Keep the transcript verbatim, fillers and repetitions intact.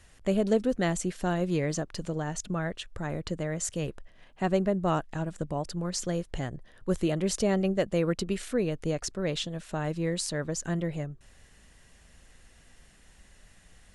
They had lived with Massey five years up to the last March prior to their escape, having been bought out of the Baltimore slave pen, with the understanding that they were to be free at the expiration of five years' service under him.